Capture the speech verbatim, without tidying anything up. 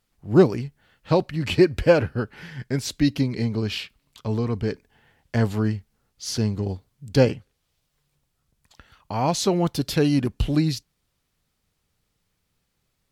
really help you get better in speaking English a little bit every single day. I also want to tell you to please